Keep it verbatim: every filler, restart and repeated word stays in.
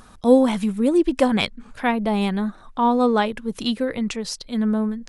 "Oh, have you really begun it?" cried Diana, all alight with eager interest in a moment.